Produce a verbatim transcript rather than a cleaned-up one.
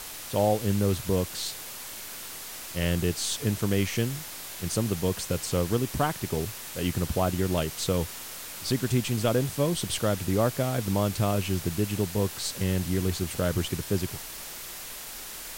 It's all in those books. And it's information in some of the books that's uh, really practical that you can apply to your life. So, secret teachings dot info, subscribe to the archive, the montages, the digital books, and yearly subscribers get a physical.